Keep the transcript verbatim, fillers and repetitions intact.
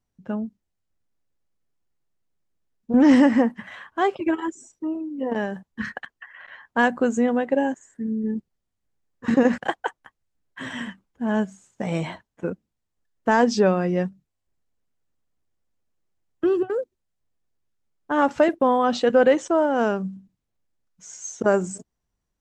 Então. Ai, que gracinha! A cozinha é uma gracinha. Tá certo. Tá joia. Uhum. Ah, foi bom. Achei, adorei sua, suas